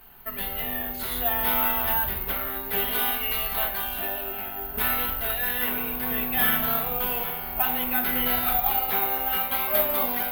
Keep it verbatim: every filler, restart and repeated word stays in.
I think I'm